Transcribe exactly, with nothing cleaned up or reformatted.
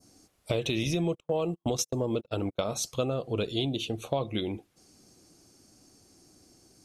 Alte Dieselmotoren musste man mit einem Gasbrenner oder Ähnlichem vorglühen.